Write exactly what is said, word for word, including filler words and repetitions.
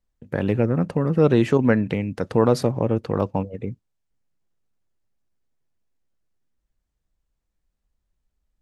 पहले का था ना, थोड़ा सा रेशो मेंटेन था, थोड़ा सा हॉरर थोड़ा कॉमेडी।